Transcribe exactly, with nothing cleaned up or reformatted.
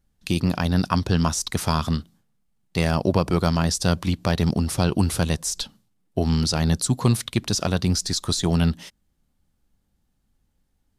gegen einen Ampelmast gefahren. Der Oberbürgermeister blieb bei dem Unfall unverletzt. Um seine Zukunft gibt es allerdings Diskussionen,